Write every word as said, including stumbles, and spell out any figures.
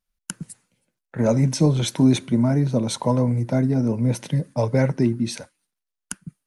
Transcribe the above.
Realitza els estudis primaris a l'Escola Unitària del Mestre Albert d'Eivissa.